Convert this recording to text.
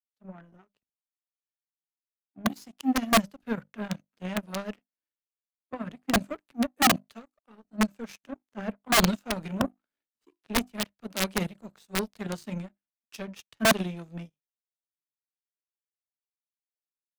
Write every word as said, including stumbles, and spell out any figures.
Det var det i dag. Musikken dere nettopp hørte, det var bare kvinnefolk, med unntak av den første, der Anne Fagermo fikk litt hjelp av Dag Erik Oksvold til å synge Judge Tenderly of Me.